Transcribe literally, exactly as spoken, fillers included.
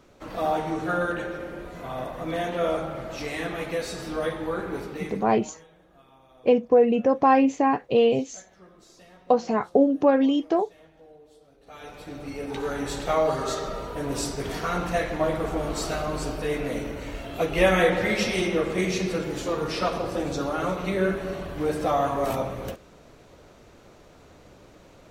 Uh, you heard uh, Amanda Jam, I guess is the right word, with Pueblito David Paisa. Warren. El pueblito paisa es, Spectrum o samples, sea, un pueblito. samples uh, tied to the, uh, the various towers and this, the contact microphone sounds that they make. Again, I appreciate your patience as we sort of shuffle things around here with our uh,